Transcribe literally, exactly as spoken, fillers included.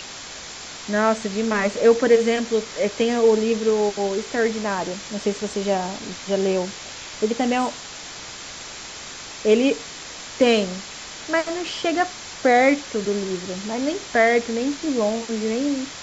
Nossa, demais. Eu, por exemplo, tenho o livro Extraordinário. Não sei se você já, já leu. Ele também é um... Ele tem, mas não chega perto do livro. Mas nem perto, nem de longe, nem...